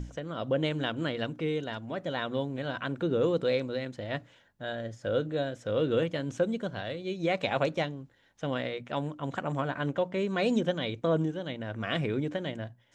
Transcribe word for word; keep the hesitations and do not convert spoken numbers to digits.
sẽ nói bên em làm cái này làm kia, làm quá trời làm luôn, nghĩa là anh cứ gửi qua tụi em, tụi em sẽ uh, sửa sửa gửi cho anh sớm nhất có thể với giá cả phải chăng. Xong rồi ông ông khách ông hỏi là anh có cái máy như thế này, tên như thế này nè, mã hiệu như thế này nè,